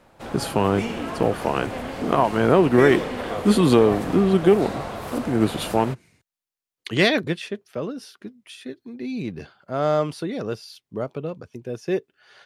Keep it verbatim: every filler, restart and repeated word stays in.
It's fine. It's all fine. Oh man, that was great. This was a this was a good one. I think this was fun. Yeah, good shit, fellas. Good shit indeed. Um, so yeah, let's wrap it up. I think that's it.